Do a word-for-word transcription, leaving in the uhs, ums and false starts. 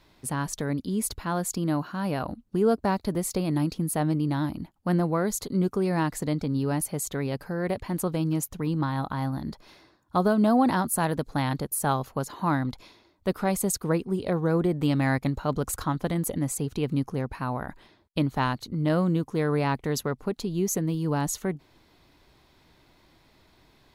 disaster in East Palestine, Ohio, we look back to this day in nineteen seventy-nine, when the worst nuclear accident in U S history occurred at Pennsylvania's Three Mile Island. Although no one outside of the plant itself was harmed, the crisis greatly eroded the American public's confidence in the safety of nuclear power. In fact, no nuclear reactors were put to use in the U S for